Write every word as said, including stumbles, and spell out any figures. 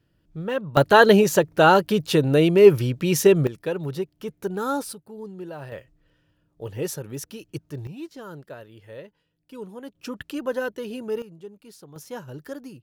मैं बता नहीं सकता कि चेन्नई में वी पी से मिलकर मुझे कितना सुकून मिला है। उन्हें सर्विस की इतनी जानकारी है कि उन्होंने चुटकी बजाते ही मेरे इंजन की समस्या हल कर दी।